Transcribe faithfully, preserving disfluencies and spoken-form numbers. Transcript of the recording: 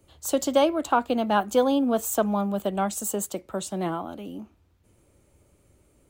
So today we're talking about dealing with someone with a narcissistic personality.